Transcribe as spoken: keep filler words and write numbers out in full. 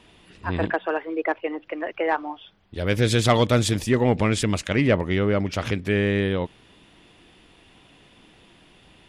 hacer caso a las indicaciones que, que damos. Y a veces es algo tan sencillo como ponerse mascarilla, porque yo veo a mucha gente